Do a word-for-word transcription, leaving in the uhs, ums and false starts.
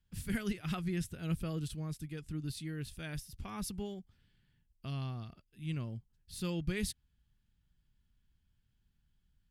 fairly obvious the N F L just wants to get through this year as fast as possible. Uh, you know, so basically,